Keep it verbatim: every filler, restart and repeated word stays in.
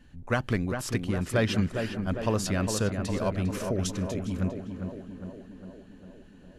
grappling with sticky inflation and policy uncertainty are being forced into even